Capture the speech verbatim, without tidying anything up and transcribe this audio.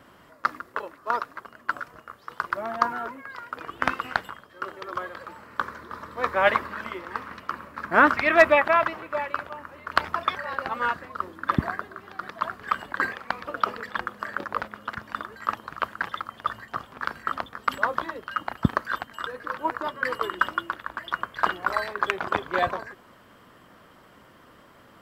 बस चलो चलो भाई कोई गाड़ी खुली है हाँ सिर में बैठा अभी भी गाड़ी के पास हम आते हैं बाबू देखिए बहुत क्या करे गया तो